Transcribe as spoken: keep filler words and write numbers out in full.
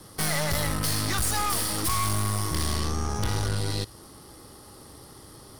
You're so cool.